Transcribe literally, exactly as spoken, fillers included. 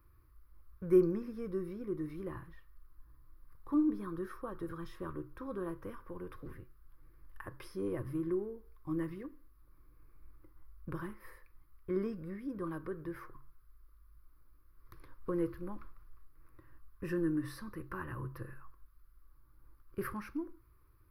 Des milliers de villes et de villages. Combien de fois devrais-je faire le tour de la Terre pour le trouver? À pied, à vélo, en avion? Bref, l'aiguille dans la botte de foin. Honnêtement, je ne me sentais pas à la hauteur. Et franchement,